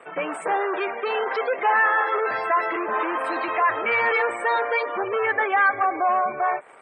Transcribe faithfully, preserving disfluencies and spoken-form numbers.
Tem sangue quente de carne, sacrifício de carneiro e o santo em comida e água nova.